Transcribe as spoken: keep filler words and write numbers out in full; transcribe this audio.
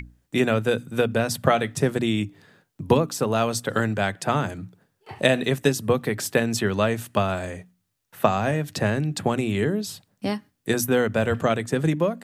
You know, the, the best productivity books allow us to earn back time. And if this book extends your life by five, ten, twenty years, yeah. is there a better productivity book?